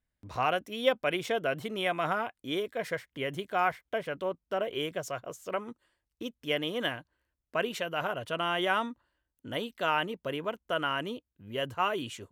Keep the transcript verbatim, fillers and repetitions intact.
भारतीयपरिषदधिनियमः एकषष्ट्यधिकाष्टशतोत्तरएकसहस्रम् इत्यनेन परिषदः रचनायां नैकानि परिवर्तनानि व्यधायिषुः।